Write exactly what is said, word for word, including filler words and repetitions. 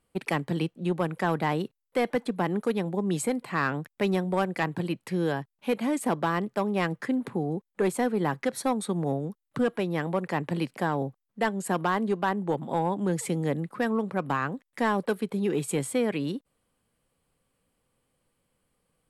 เหตุการผลิตอยู่บ่อนเก่าใดแต่ปัจจุบันก็ยังบ่มีเส้นทางไปยังบ่อนการผลิตเถื่อเฮ็ดให้ชาวบ้านต้องย่างขึ้นภูโดยใช้เวลาเกือบสองชั่วโมงเพื่อไปยังบ่อนการผลิตเก่าดังชาวบ้านอยู่บ้านบวมอ้อเมืองเสียงเงินแขวงลงพระบางกล่าวต่อวิทยุเอเชียเสรี